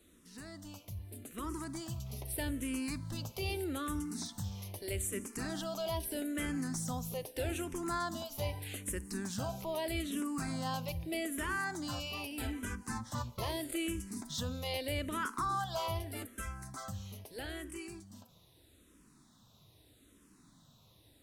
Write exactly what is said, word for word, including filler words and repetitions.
Jeudi, vendredi, samedi et puis dimanche. Les sept jours de la semaine sont sept jours pour m'amuser, sept jours pour aller jouer avec mes amis. Lundi, je mets les bras en l'air. Lundi,